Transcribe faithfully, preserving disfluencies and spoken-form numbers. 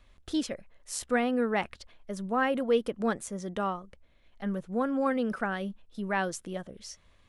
Peter sprang erect, as wide awake at once as a dog, and with one warning cry he roused the others.